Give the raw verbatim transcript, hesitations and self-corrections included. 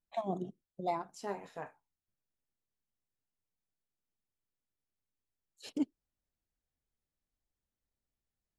เออแล้วใช่ค่ะ